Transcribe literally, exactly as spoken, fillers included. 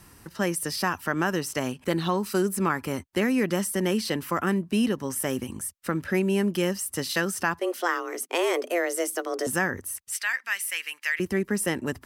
place to shop for Mother's Day than Whole Foods Market. They're your destination for unbeatable savings, from premium gifts to show-stopping flowers and irresistible desserts. Start by saving thirty-three percent with